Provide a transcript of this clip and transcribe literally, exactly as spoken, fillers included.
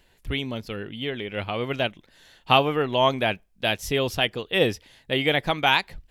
three months or a year later, however that, however long that, that sales cycle is, that you're going to come back